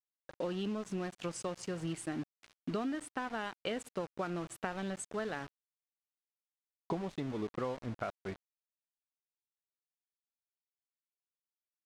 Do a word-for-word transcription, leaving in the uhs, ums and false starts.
oímos nuestros socios dicen, ¿dónde estaba esto cuando estaba en la escuela? ¿Cómo se involucró en Pathway?